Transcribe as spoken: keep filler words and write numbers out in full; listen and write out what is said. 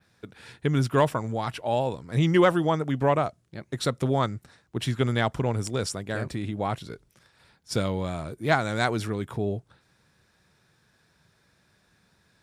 Him and his girlfriend watch all of them, and he knew every one that we brought up, yep. except the one which he's going to now put on his list. And I guarantee yep. he watches it. So uh, yeah, that was really cool.